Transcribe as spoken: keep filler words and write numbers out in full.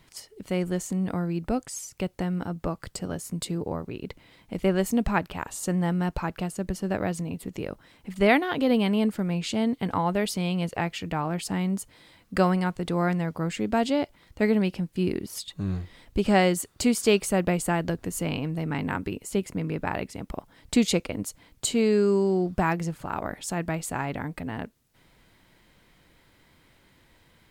If they listen or read books, get them a book to listen to or read. If they listen to podcasts, send them a podcast episode that resonates with you. If they're not getting any information and all they're seeing is extra dollar signs going out the door in their grocery budget, they're going to be confused. Mm. Because two steaks side by side look the same. They might not be. Steaks may be a bad example. Two chickens, two bags of flour side by side aren't going to.